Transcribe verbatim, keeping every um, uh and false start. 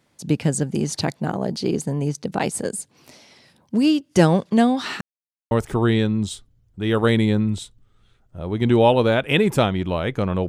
because of these technologies and these devices. We don't know how. North Koreans, the Iranians, uh, we can do all of that anytime you'd like on an open